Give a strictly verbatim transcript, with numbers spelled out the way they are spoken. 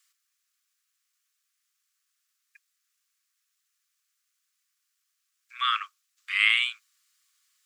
Mano, bem...